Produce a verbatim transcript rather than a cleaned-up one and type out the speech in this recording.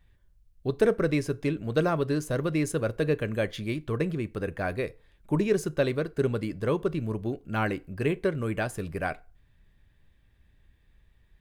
உத்தரப்பிரதேசத்தில் முதலாவது சர்வதேச வர்த்தக கண்காட்சியை தொடங்கி வைப்பதற்காக குடியரசுத் தலைவர் திருமதி திரௌபதி முர்மு நாளை கிரேட்டர் நொய்டா செல்கிறார்.